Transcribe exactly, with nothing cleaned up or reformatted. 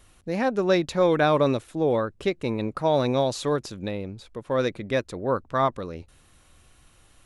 They had to lay Toad out on the floor, kicking and calling all sorts of names, before they could get to work properly.